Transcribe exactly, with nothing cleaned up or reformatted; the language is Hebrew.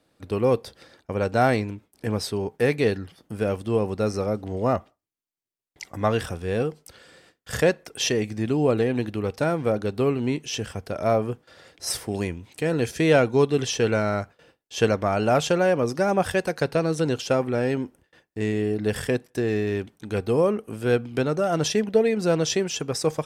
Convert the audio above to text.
גדולות, אבל עדיין הם עשו עגל ועבדו עבודה זרה גמורה. אמר חבר, חטא שהגדילו עליהם לגדולתם, והגדול מי שחטאיו ספורים. כן, לפי הגודל של, ה, של המעלה שלהם, אז גם החטא הקטן הזה נחשב להם אה, לחטא אה, גדול, ובן אדם, אנשים גדולים זה אנשים שבסוף